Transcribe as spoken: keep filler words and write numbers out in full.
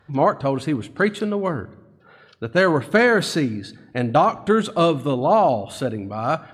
Mark told us he was preaching the word. That there were Pharisees and doctors of the law sitting by,